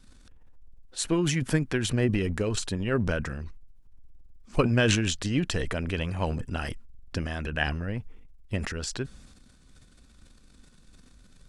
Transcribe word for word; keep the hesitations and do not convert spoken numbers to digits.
Suppose you think there's maybe a ghost in your bedroom. What measures do you take on getting home at night? Demanded Amory, interested.